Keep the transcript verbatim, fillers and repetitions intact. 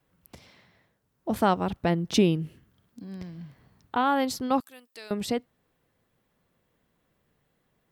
og það var Ben Jean. Mm. Aðeins nokkrum dögum set